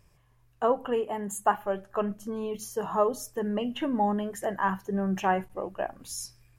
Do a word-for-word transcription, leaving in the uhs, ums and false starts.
Oakley and Stafford continued to host the major mornings and afternoon drive programs.